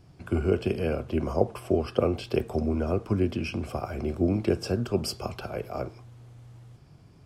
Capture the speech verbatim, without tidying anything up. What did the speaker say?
gehörte er dem Hauptvorstand der kommunalpolitischen Vereinigung der Zentrumspartei an.